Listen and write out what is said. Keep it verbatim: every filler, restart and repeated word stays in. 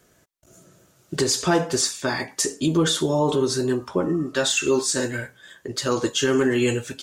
Despite this fact, Eberswalde was an important industrial centre until the German reunification.